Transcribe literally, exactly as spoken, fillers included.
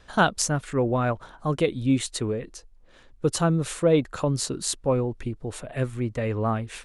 Perhaps after a while I'll get used to it, but I'm afraid concerts spoil people for everyday life.